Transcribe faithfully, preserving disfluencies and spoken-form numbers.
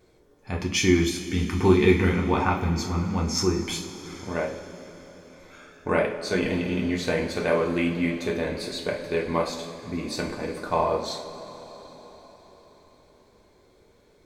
had to choose being completely ignorant of what happens when one sleeps. Right. Right. So and you're saying so that would lead you to then suspect there must be some kind of cause